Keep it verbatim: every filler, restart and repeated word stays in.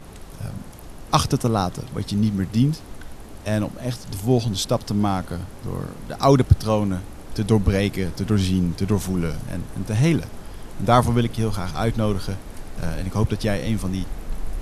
uh, achter te laten wat je niet meer dient. En om echt de volgende stap te maken door de oude patronen te doorbreken, te doorzien, te doorvoelen en, en te helen. En daarvoor wil ik je heel graag uitnodigen. Uh, en ik hoop dat jij een van die